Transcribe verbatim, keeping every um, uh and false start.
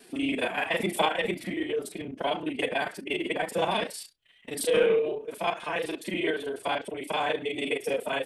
lead. I think five, I think two years can probably get back to maybe get back to the highs. And so the highs of two years are five twenty-five, maybe they get to five